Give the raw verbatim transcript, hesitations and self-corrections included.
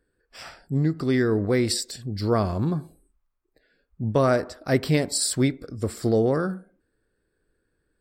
nuclear waste drum, but I can't sweep the floor.